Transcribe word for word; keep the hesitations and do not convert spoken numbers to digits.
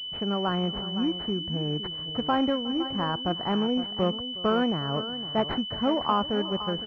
Action Alliance YouTube page to find a recap of Emily's book, Burnout, that she co-authored with her